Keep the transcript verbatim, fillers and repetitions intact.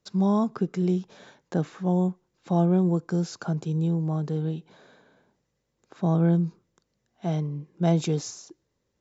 More quickly, the for foreign workers continued moderate foreign and measures